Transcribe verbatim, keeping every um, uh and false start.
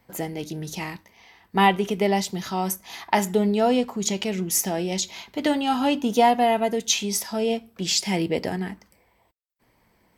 زندگی میکرد. مردی که دلش میخواست از دنیای کوچک روستاییش به دنیاهای دیگر برود و چیزهای بیشتری بداند.